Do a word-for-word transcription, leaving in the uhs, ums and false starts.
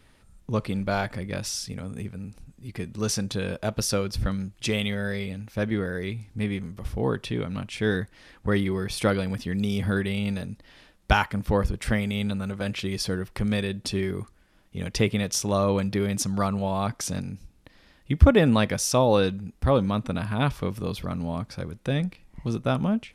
looking back, I guess, you know, even you could listen to episodes from January and February, maybe even before too, I'm not sure, where you were struggling with your knee hurting and back and forth with training, and then eventually you sort of committed to, you know, taking it slow and doing some run walks, and you put in like a solid probably month and a half of those run walks, I would think. Was it that much?